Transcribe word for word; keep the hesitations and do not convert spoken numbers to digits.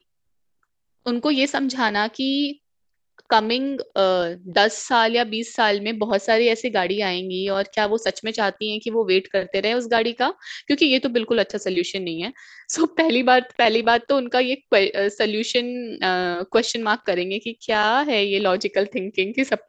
उनको ये समझाना कि कमिंग दस साल या बीस साल में बहुत सारी ऐसी गाड़ी आएंगी, और क्या वो सच में चाहती हैं कि वो वेट करते रहे उस गाड़ी का, क्योंकि ये तो बिल्कुल अच्छा सोल्यूशन नहीं है। सो so, पहली बात पहली बात तो उनका ये सोल्यूशन क्वेश्चन मार्क करेंगे कि क्या है ये लॉजिकल थिंकिंग कि सब